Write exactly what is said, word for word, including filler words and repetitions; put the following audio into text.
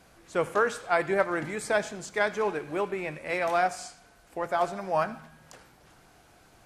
So first, I do have a review session scheduled. It will be in A L S four thousand one.